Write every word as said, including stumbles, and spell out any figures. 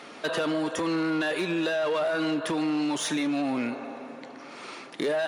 تموتن إلا وأنتم مسلمون. يا